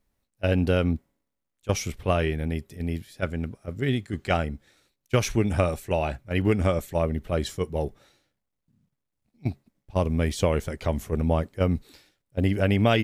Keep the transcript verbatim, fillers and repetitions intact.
and um, Josh was playing, and he and he's having a really good game. Josh wouldn't hurt a fly, and he wouldn't hurt a fly when he plays football. Pardon me, sorry if that come through on the mic. Um, and he and he made